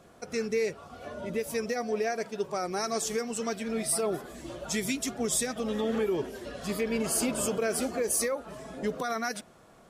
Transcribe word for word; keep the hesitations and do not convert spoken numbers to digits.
Atender e defender a mulher aqui do Paraná, nós tivemos uma diminuição de vinte por cento no número de feminicídios. O Brasil cresceu e o Paraná